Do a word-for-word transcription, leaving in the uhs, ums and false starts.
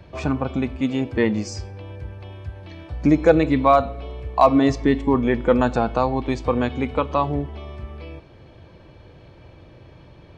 Option पर click कीजिए pages. Click करने के बाद अब मैं इस पेज को डिलीट करना चाहता हूँ तो इस पर मैं क्लिक करता हूँ।